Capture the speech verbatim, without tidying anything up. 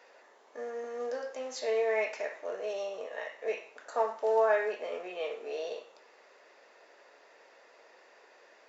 Mm, do things very, very carefully. Like read compo, I read and read and read.